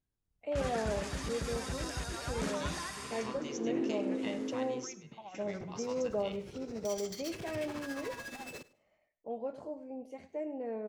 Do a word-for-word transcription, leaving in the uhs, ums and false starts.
Yeah, it was par exemple, même dans le chanson, dans les vidéos, dans les films, dans les dessins animés, on retrouve une certaine, euh,